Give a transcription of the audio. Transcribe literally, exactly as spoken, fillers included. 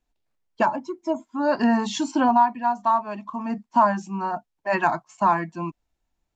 Ya açıkçası e, şu sıralar biraz daha böyle komedi tarzına merak sardım.